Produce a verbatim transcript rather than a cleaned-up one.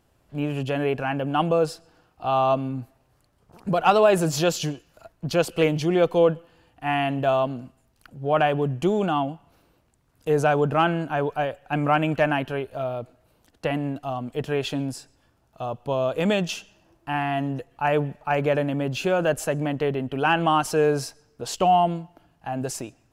needed to generate random numbers. Um, but otherwise, it's just, just plain Julia code. And um, what I would do now is I would run, I, I, I'm running ten, itera uh, ten um, iterations uh, per image. And I, I get an image here that's segmented into land masses, the storm, and the sea.